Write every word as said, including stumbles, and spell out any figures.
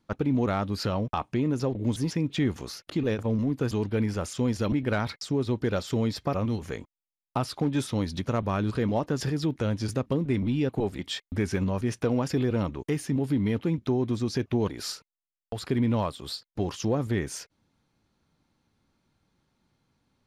Aprimorados são apenas alguns incentivos que levam muitas organizações a migrar suas operações para a nuvem. As condições de trabalho remotas resultantes da pandemia covid dezenove estão acelerando esse movimento em todos os setores. Os criminosos, por sua vez,